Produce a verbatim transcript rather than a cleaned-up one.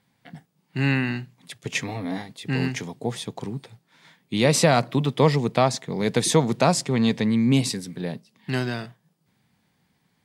Mm. Типа, почему? А, типа, mm. у чуваков все круто. И я себя оттуда тоже вытаскивал. И это все вытаскивание, это не месяц, блядь. Ну да.